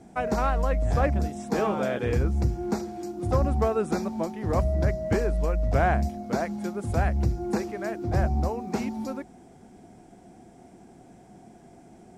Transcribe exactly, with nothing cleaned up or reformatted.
Hot like Cypress still, that is. The Stoners brothers in the funky roughneck biz, but back, back to the sack, taking that nap, no need for the